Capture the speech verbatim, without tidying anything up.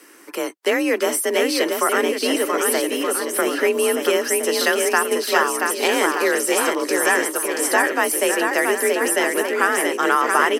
They're your destination for unbeatable savings, from premium gifts to show-stopping flowers and irresistible desserts. Start by saving thirty-three percent with Prime on all body